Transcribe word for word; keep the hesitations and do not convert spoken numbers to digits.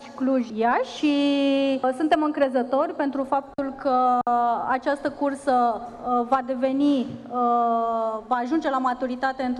Cluj-Iași și suntem încrezători pentru faptul că această cursă va deveni, va ajunge la maturitate într-o